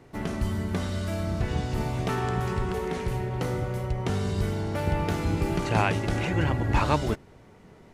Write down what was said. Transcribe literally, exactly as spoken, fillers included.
자, 이제 택을 한번 박아보겠습니다.